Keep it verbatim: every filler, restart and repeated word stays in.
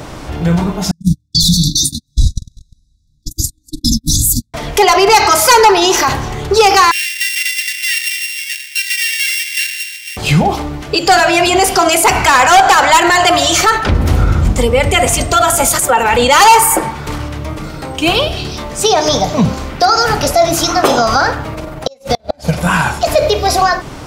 Mi amor, ¿qué pasa? Que la vive acosando a mi hija. Llega... ¿Yo? ¿Y todavía vienes con esa carota a hablar mal de mi hija? ¿Atreverte a decir todas esas barbaridades? ¿Qué? Sí, amiga. Mm. Todo lo que está diciendo mi mamá es verdad. ¿Verdad? Este tipo es un...